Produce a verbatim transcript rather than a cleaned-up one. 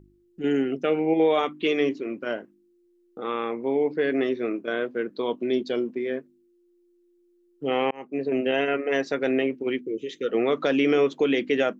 हम्म तब वो आपकी नहीं सुनता है। हाँ वो फिर नहीं सुनता है, फिर तो अपनी चलती है। हाँ आपने समझाया, मैं ऐसा करने की पूरी कोशिश करूंगा, कल ही मैं उसको लेके जाता